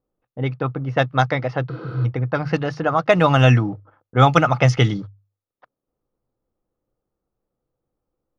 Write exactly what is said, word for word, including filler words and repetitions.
Jadi kita pergi sat makan kat satu kita tengah sedap-sedap makan diorang lalu. Diorang pun nak makan sekali.